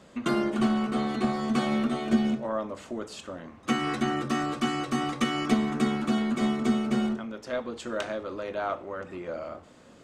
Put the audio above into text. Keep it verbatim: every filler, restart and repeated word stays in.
or on the fourth string. On the tablature I have it laid out where the uh,